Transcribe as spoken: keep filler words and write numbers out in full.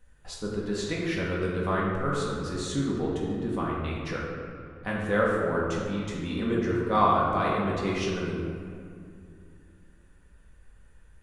that the distinction of the divine persons is suitable to the divine nature, and therefore to be to the image of God by imitation of